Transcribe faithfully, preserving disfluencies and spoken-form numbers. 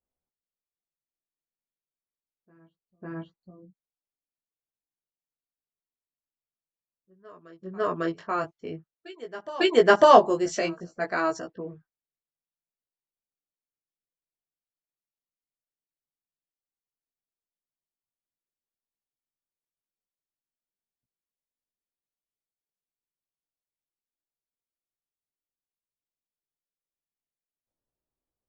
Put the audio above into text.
certo. No, ma infatti. Quindi è da poco che sei in questa casa tu.